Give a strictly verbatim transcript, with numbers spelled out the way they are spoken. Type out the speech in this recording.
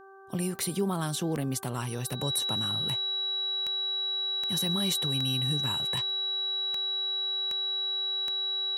oli yksi Jumalan suurimmista lahjoista Botswanalle. Ja se maistui niin hyvältä.